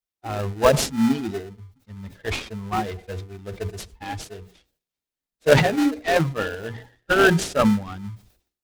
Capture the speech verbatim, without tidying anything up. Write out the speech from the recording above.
of what's needed in the Christian life as we look at this passage. So have you ever heard someone